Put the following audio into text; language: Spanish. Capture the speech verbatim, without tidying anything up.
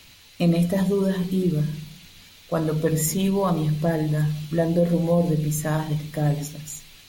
En estas dudas iba, cuando percibo a mi espalda blando rumor de pisadas descalzas.